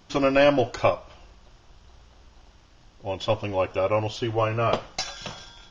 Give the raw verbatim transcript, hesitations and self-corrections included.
an enamel cup on something like that. I don't see why not.